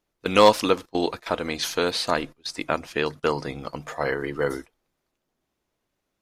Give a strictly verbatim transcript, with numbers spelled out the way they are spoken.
The North Liverpool Academy's first site was the Anfield Building on Priory Road.